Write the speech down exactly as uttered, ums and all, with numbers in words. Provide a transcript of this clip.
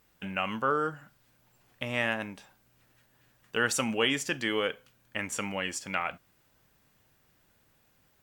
a number, and there are some ways to do it and some ways to not.